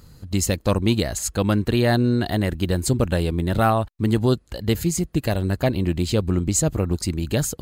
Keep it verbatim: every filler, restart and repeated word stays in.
Di sektor migas, Kementerian Energi dan Sumber Daya Mineral menyebut defisit dikarenakan Indonesia belum bisa produksi migas